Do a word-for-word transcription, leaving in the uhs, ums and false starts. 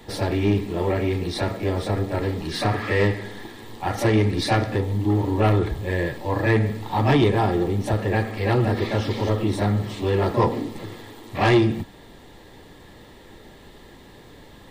Zari, laborarien gizartea, basarritaren gizarte, hartzaien gizarte mundu rural eh, horren amaiera edo bintzaterak eraldaketa suposatu izan zuelako. Bai,